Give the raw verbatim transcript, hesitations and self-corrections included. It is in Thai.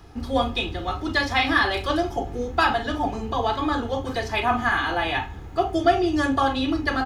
ทวงเก่งจังวะกูจะใช้หาอะไรก็เรื่องของกูป่ะมันเรื่องของมึงป่ะวะต้องมารู้ว่ากูจะใช้ทำหาอะไรอ่ะก็กูไม่มีเงินตอนนี้มึงจะมา